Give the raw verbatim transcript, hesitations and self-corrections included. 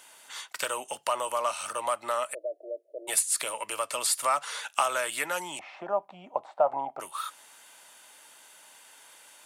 kterou opanovala hromadná evakuace městského obyvatelstva, ale je na ní široký odstavný pruh.